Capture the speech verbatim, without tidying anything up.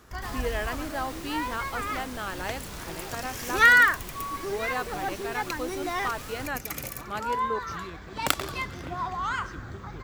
किरणाने जावपी ह्या असल्या नालायक भाडेकाराक लागून बऱ्या भाडेकाराक पसून पातयेनात मागीर लोक